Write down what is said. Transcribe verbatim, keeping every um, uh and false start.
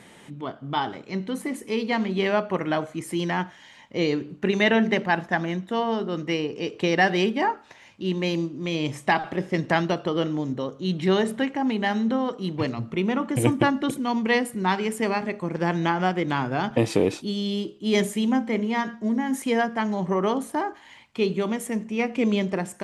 Bu- Vale, entonces ella me lleva por la oficina, eh, primero el departamento donde, eh, que era de ella y me, me está presentando a todo el mundo. Y yo estoy caminando y bueno, primero que son tantos nombres, nadie se va a recordar nada de nada. Eso es. Y, y encima tenían una ansiedad tan horrorosa que yo me sentía que mientras